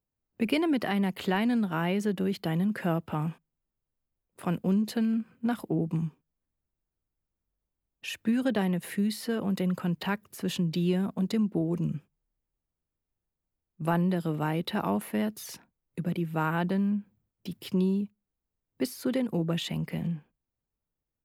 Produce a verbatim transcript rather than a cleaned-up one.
Beginne mit einer kleinen Reise durch deinen Körper, von unten nach oben. Spüre deine Füße und den Kontakt zwischen dir und dem Boden. Wandere weiter aufwärts über die Waden, die Knie bis zu den Oberschenkeln.